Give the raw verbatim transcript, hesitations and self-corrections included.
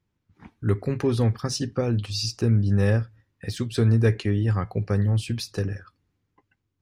Le composant principal du système binaire est soupçonné d'accueillir un compagnon substellaire.